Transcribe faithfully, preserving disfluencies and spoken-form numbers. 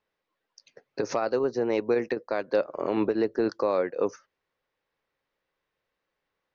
The father was unable to cut the umbilical cord of